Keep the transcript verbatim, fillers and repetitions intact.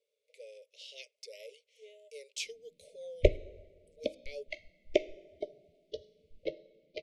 a hot day yeah. and to record without